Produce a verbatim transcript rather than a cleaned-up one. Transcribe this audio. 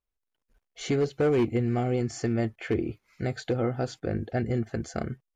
She was buried in Marian Cemetery next to her husband and infant son.